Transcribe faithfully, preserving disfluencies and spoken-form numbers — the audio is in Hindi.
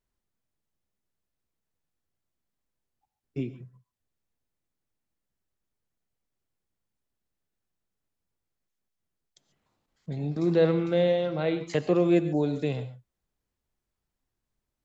ठीक है। हिंदू धर्म में भाई चतुर्वेद बोलते हैं।